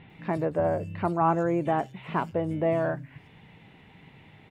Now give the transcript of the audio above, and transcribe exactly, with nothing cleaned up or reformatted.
kind of the camaraderie that happened there.